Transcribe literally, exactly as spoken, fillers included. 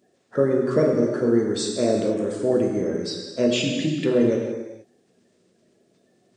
Her incredible career spanned over forty years, and she peaked during it.